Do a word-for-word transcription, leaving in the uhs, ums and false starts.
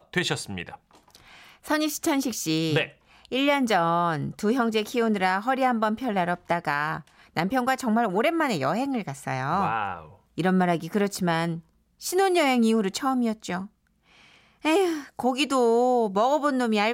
되셨습니다. 선희 씨, 천식 씨. 네. 일 년 전 두 형제 키우느라 허리 한번 펼 날 없다가 남편과 정말 오랜만에 여행을 갔어요. 와우. 이런 말하기 그렇지만 신혼여행 이후로 처음이었죠. 에휴, 고기도 먹어본 놈이 알